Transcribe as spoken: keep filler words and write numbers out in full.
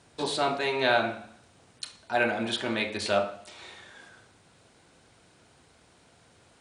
something, um, I don't know, I'm just going to make this up.